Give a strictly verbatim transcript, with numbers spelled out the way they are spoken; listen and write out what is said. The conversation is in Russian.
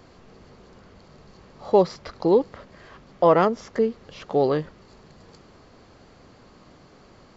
хост клуб оранской школы